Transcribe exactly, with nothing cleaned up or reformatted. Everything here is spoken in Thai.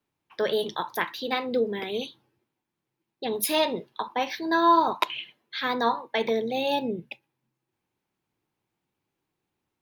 ตัวเองออกจากที่นั่นดูไหมอย่างเช่นออกไปข้างนอกพาน้องไปเดินเล่น